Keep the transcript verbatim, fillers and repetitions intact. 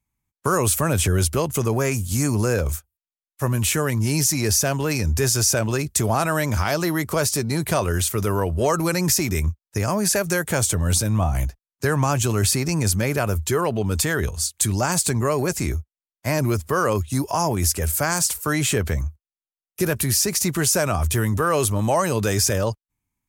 Burrow's furniture is built for the way you live. From ensuring easy assembly and disassembly to honoring highly requested new colors for their award-winning seating, they always have their customers in mind. Their modular seating is made out of durable materials to last and grow with you. And with Burrow, you always get fast, free shipping. Get up to sixty percent off during Burrow's Memorial Day sale